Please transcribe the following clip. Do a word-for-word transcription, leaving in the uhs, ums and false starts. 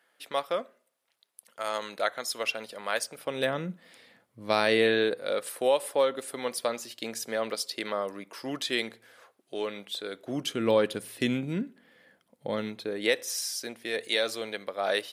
ich mache. Ähm, da kannst du wahrscheinlich am meisten von lernen, weil äh, vor Folge fünfundzwanzig ging es mehr um das Thema Recruiting und äh, gute Leute finden. Und äh, jetzt sind wir eher so in dem Bereich